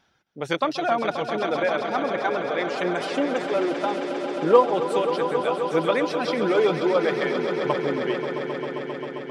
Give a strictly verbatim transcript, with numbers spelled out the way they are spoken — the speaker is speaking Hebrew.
בסרטון של היום אנחנו הולכים לדבר על כמה וכמה דברים שנשים בכללותם לא רוצות שתדע. זה דברים שנשים לא יודעו עליהם בפומבי.